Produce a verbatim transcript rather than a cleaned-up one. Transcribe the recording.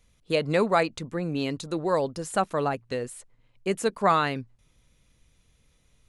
He had no right to bring me into the world to suffer like this. It's a crime.